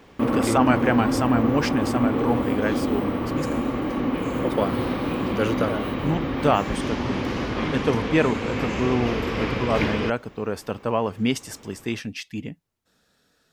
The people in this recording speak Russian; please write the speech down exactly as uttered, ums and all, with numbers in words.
Это самая прямо, самая мощная, самая громкая игра из всего списка. Опа, даже так. Ну да, то есть как бы, это, во-первых, это, был, это была одна игра, которая стартовала вместе с PlayStation четыре.